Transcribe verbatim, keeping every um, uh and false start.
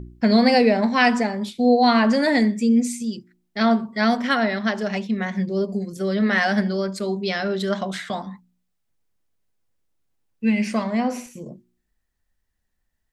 很多那个原画展出，哇，真的很精细。然后，然后看完原画之后还可以买很多的谷子，我就买了很多的周边啊，因为我觉得好爽，对，爽的要死。